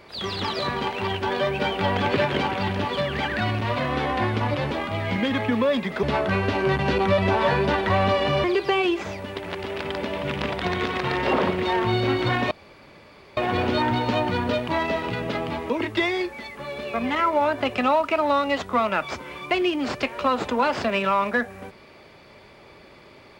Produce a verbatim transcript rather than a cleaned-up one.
You made up your mind to go. Turn to base. Oh, today? From now on, they can all get along as grown-ups. They needn't stick close to us any longer.